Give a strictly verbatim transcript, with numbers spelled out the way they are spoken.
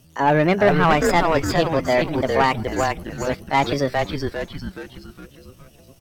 Uh, remember uh, how remember I sat on the table there in the black, the black, with patches of, patches of, patches of, patches of, patches of.